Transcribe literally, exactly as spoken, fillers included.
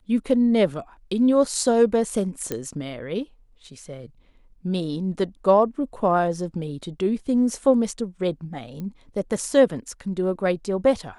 "You can never, in your sober senses, Mary," she said, "mean that God requires of me to do things for Mister Redmayne that the servants can do a great deal better.